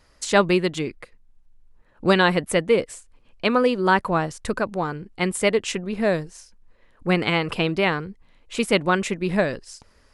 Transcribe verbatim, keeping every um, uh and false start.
shall be the Duke." When I had said this, Emily likewise took up one and said it should be hers. When Anne came down, she said one should be hers.